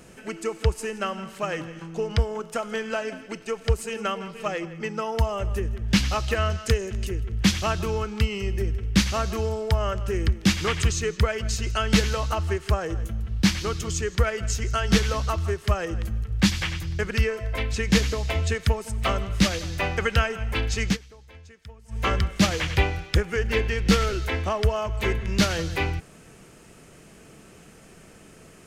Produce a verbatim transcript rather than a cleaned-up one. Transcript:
with your fussing and fight. Come out of me life with your fussing and fight. Me no want it, I can't take it, I don't need it, I don't want it. No true she bright, she and yellow have a fight. No true she bright, she and yellow have a fight. Every day she get up, she fuss and fight. Every night she get up, she fuss and fight. Every day the girl I walk with knife.